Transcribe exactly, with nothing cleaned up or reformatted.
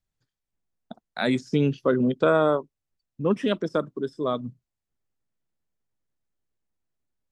Aí sim, faz muita. Não tinha pensado por esse lado.